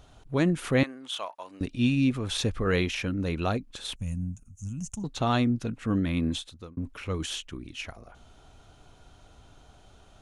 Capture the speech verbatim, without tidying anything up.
When friends are on the eve of separation, they like to spend the little time that remains to them close to each other.